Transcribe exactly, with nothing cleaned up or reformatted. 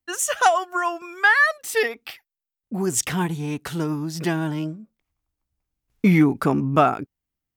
How romantic! Was Cartier closed, darling? You'll come back